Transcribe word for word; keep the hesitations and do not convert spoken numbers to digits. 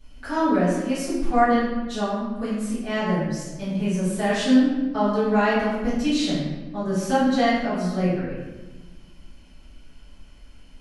Congress he supported John Quincy Adams in his assertion of the right of petition on the subject of slavery.